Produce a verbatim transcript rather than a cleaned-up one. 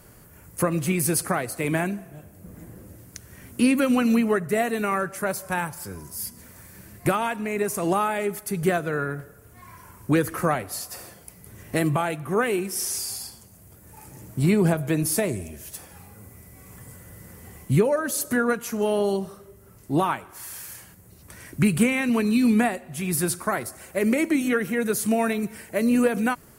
from Jesus Christ. Amen? Amen? Even when we were dead in our trespasses, God made us alive together with Christ. And by grace, you have been saved. Your spiritual life began when you met Jesus Christ. And maybe you're here this morning and you have not